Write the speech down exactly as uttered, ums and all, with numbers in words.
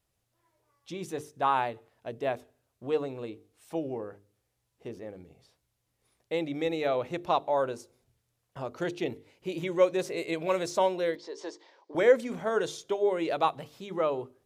Jesus died a death willingly for his enemies. Andy Mineo, a hip-hop artist, uh, Christian, he, he wrote this in one of his song lyrics. It says, "Where have you heard a story about the hero